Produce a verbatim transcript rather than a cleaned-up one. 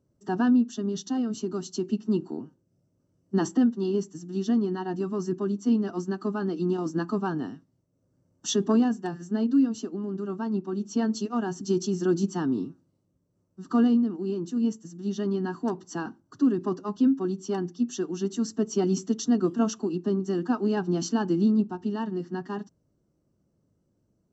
Stawami przemieszczają się goście pikniku. Następnie jest zbliżenie na radiowozy policyjne oznakowane i nieoznakowane. Przy pojazdach znajdują się umundurowani policjanci oraz dzieci z rodzicami. W kolejnym ujęciu jest zbliżenie na chłopca, który pod okiem policjantki przy użyciu specjalistycznego proszku i pędzelka ujawnia ślady linii papilarnych na kartce.